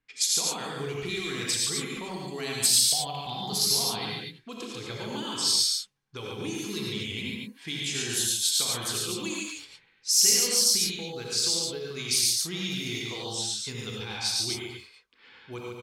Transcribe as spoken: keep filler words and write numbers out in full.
Start would appear in its pre-programmed spot on the slide with the click of a mouse. The weekly meeting features stars of the week, salespeople that sold at least three vehicles in the past week. What